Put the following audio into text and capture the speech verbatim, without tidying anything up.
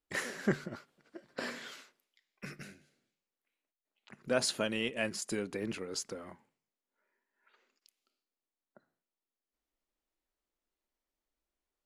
That's funny and still dangerous, though.